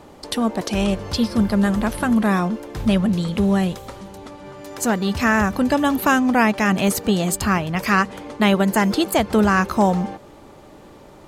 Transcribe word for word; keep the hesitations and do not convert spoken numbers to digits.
ทั่วประเทศที่คุณกำลังรับฟังเราในวันนี้ด้วยสวัสดีค่ะคุณกำลังฟังรายการ เอส บี เอส ไทยนะคะในวันจันทร์ที่เจ็ดตุลาคม